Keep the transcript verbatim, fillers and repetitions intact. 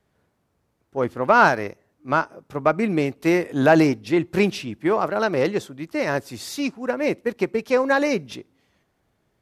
Puoi provare, ma probabilmente la legge, il principio, avrà la meglio su di te, anzi sicuramente, perché? Perché è una legge.